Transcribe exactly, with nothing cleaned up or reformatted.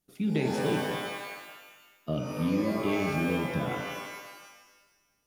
A few days later. A few days later.